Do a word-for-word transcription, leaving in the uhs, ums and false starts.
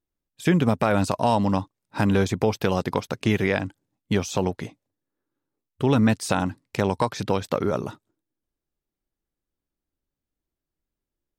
Syntymäpäivänsä aamuna hän löysi postilaatikosta kirjeen, jossa luki: "Tule metsään kello kaksitoista yöllä."